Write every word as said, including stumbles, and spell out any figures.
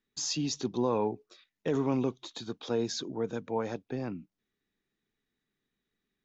ceased to blow, everyone looked to the place where their boy had been.